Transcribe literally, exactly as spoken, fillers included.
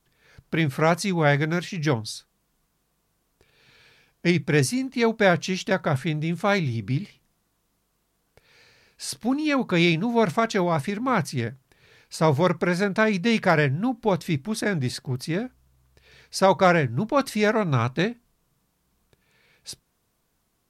prin frații Waggoner și Jones. Îi prezint eu pe aceștia ca fiind infailibili? Spun eu că ei nu vor face o afirmație sau vor prezenta idei care nu pot fi puse în discuție sau care nu pot fi eronate?